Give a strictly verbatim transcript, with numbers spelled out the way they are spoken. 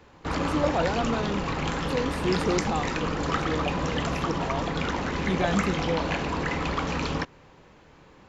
听说好像他们真实球场的那些富豪一干净过来。